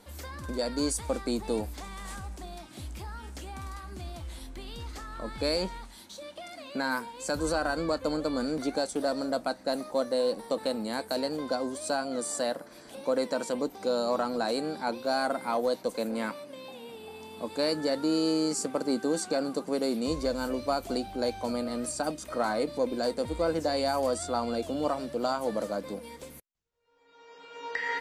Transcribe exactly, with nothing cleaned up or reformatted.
Jadi seperti itu. Oke. Nah, satu saran buat teman-teman, jika sudah mendapatkan kode tokennya, kalian nggak usah nge-share kode tersebut ke orang lain agar awet tokennya. Oke, jadi seperti itu. Sekian untuk video ini. Jangan lupa klik like, comment, and subscribe. Wabillahi taufiq wal hidayah. Wassalamualaikum warahmatullahi wabarakatuh.